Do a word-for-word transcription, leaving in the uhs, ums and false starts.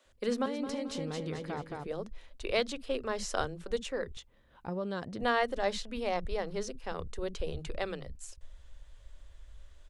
It is my intention, my dear Copperfield, to educate my son for the church. I will not deny that I should be happy on his account to attain to eminence.